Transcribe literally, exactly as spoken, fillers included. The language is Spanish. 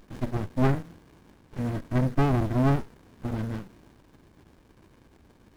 Sebastián en el puente del río Paraná.